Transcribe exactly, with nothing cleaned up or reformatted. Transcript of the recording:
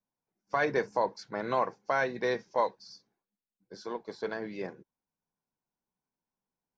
Firefox, menor, Firefox. Eso es lo que suena bien.